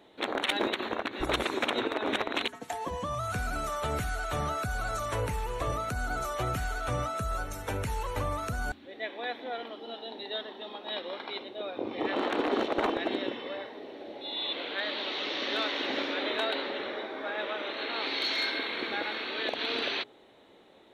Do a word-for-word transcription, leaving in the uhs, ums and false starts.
এতিয়া গৈ আছোঁ আৰু নতুন নতুন ৰিজৰ্ট একদম মানে ৰ'দ দি তেতিয়া গাড়ী গৈ আছোঁ খাই আছোঁ নতুন ৰিজৰ্ট মালিগাঁও ফ্লাইঅভাৰ হৈছে ন তাত আমি গৈ আছোঁ